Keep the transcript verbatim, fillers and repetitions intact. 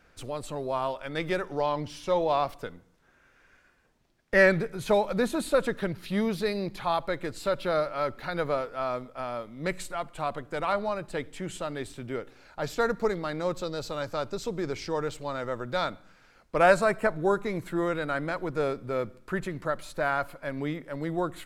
once in a while, and they get it wrong so often. And so this is such a confusing topic. It's such a, a kind of a, a, a mixed up topic that I want to take two Sundays to do it. I started putting my notes on this, and I thought this will be the shortest one I've ever done. But as I kept working through it, and I met with the, the preaching prep staff, and we and we worked